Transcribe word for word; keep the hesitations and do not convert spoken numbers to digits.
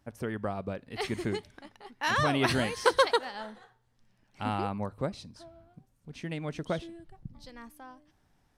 have to throw your bra, but it's good food. Oh, plenty of drinks. Check that out. Uh, more questions. What's your name? What's your question? Janessa.